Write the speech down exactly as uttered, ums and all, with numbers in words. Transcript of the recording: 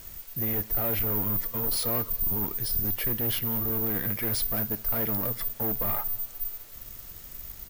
The Atajo of Osogbo is the traditional ruler addressed by the title of Oba.